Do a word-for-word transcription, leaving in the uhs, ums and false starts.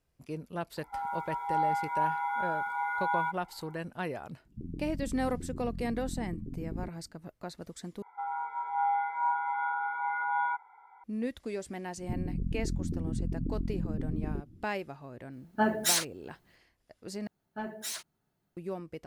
Lapset opettelee sitä ö, koko lapsuuden ajan. Kehitysneuropsykologian dosentti ja varhaiskasvatuksen tutkija. Nyt kun jos mennään siihen keskusteluun siitä kotihoidon ja päivähoidon välillä, siinä jompi